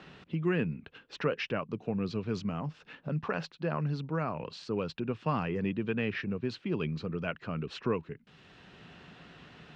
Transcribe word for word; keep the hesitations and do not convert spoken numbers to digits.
He grinned, stretched out the corners of his mouth, and pressed down his brows so as to defy any divination of his feelings under that kind of stroking.